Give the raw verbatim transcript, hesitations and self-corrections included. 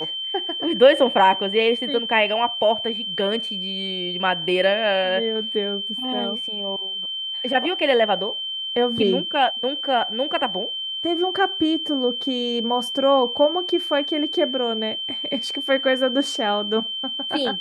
Os dois são fracos. E aí eles tentando carregar uma porta gigante de, de madeira. Meu Deus do Ai, céu. senhor. Já viu aquele elevador? Eu Que vi. nunca, nunca, nunca tá bom? Teve um capítulo que mostrou como que foi que ele quebrou, né? Acho que foi coisa do Sheldon. Sim,